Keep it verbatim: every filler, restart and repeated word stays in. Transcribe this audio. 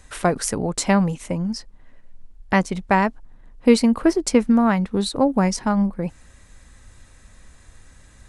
folks that will tell me things," added Bab, whose inquisitive mind was always hungry.